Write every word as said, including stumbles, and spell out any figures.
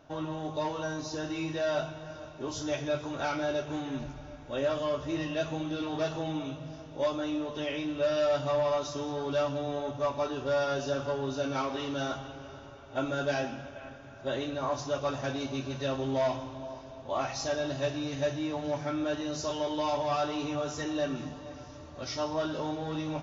قولوا قولا سديدا يصلح لكم أعمالكم ويغفر لكم ذنوبكم ومن يطع الله ورسوله فقد فاز فوزا عظيما. أما بعد، فإن أصدق الحديث كتاب الله، وأحسن الهدي هدي محمد صلى الله عليه وسلم، وشر الأمور